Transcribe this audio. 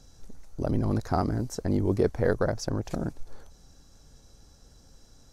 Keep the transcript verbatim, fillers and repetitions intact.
let me know in the comments, and you will get paragraphs in return.